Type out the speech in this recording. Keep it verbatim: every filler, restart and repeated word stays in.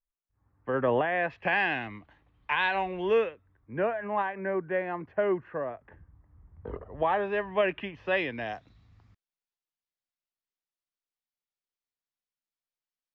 For the last time, I don't look nothing like no damn tow truck. Why does everybody keep saying that?